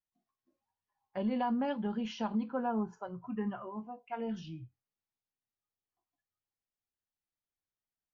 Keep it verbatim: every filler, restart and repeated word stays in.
Elle est la mère de Richard Nikolaus von Coudenhove-Kalergi.